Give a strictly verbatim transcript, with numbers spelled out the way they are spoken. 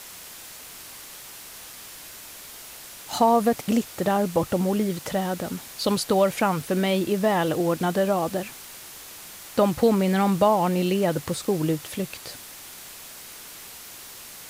Havet glittrar bortom olivträden som står framför mig i välordnade rader. De påminner om barn i led på skolutflykt.